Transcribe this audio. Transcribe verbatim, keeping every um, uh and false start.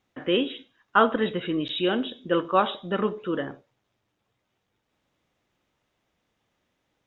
mateix altres definicions del cos de ruptura.